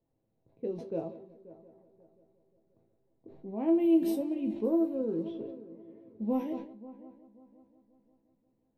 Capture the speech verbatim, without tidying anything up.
Okay, let's go. Why am I eating so many burgers? What?